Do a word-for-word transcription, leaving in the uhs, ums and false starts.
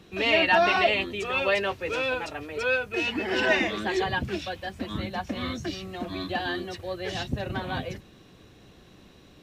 Mira, tenés estilo bueno, pero me arremete. Saca la pipa, te haces el asesino, villano, no podés hacer nada.